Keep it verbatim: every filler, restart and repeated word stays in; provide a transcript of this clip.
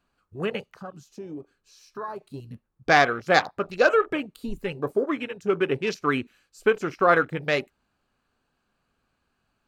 when it comes to striking batters out. But the other big key thing, before we get into a bit of history, Spencer Strider can make